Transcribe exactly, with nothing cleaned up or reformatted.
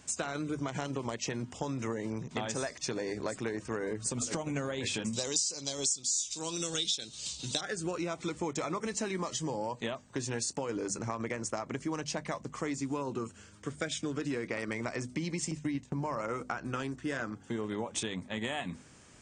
stand with my hand on my chin, pondering nice. intellectually, like Louis Theroux. Some strong narration. There is, and there is some strong narration. That is what you have to look forward to. I'm not going to tell you much more, yeah, because, you know, spoilers and how I'm against that, but if you want to check out the crazy world of professional video gaming, that is B B C Three tomorrow at nine p m. We will be watching again.